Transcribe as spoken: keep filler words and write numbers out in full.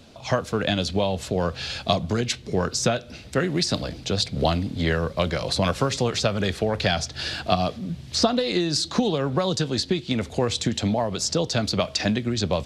Hartford and as well for uh, Bridgeport, set very recently, just one year ago. So on our first alert seven-day forecast, uh, Sunday is cooler, relatively speaking, of course, to tomorrow, but still temps about ten degrees above